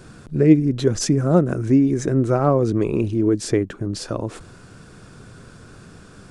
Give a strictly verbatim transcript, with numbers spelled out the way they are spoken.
Lady Josiana these and thous me, he would say to himself.